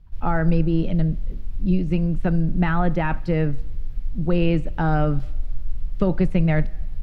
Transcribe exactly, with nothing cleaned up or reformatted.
are maybe in a, using some maladaptive ways of focusing their